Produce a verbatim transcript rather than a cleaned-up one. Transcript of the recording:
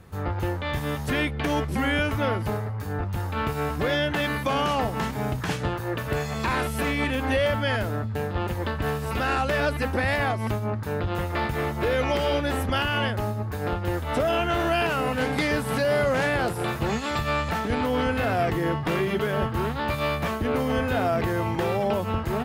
Take no prisoners when they fall. I see the dead men smile as they pass. They're only smiling, turn around and kiss their ass. You know you like it, baby. You know you like it more.